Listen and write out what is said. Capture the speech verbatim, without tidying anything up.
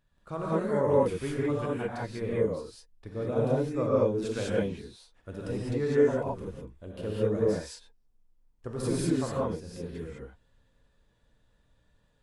Connery ordered three hundred active heroes to go down to the road with the strangers, and to take Deirdre up with them and kill the rest. The pursuit is coming, said Deirdre.